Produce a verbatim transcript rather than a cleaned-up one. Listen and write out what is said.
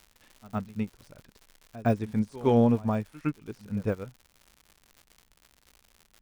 underneath was added, as if in scorn of my fruitless endeavour.